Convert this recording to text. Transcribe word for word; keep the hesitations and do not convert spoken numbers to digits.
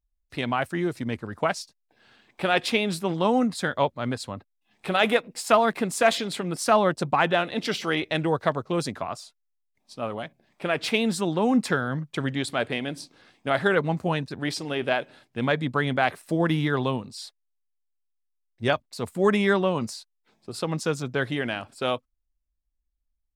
P M I for you if you make a request. Can I change the loan term? Oh, I missed one. Can I get seller concessions from the seller to buy down interest rate and or cover closing costs? That's another way. Can I change the loan term to reduce my payments? You know, I heard at one point recently that they might be bringing back forty-year loans. Yep, so forty-year loans. So someone says that they're here now. So